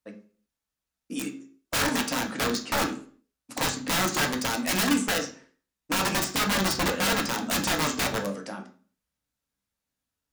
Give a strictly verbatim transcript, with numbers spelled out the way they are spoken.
Like, you, overtime could always kill you. Of course, it goes to overtime. And then he says, no, but it's still going to overtime until there's double overtime.